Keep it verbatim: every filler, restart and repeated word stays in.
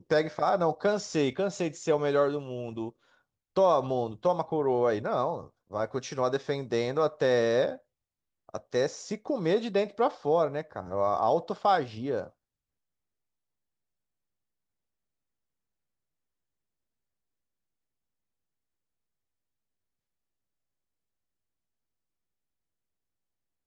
pega e fala, ah, não, cansei, cansei de ser o melhor do mundo. Toma, mundo, toma a coroa aí. Não, vai continuar defendendo até, até se comer de dentro pra fora, né, cara? A autofagia.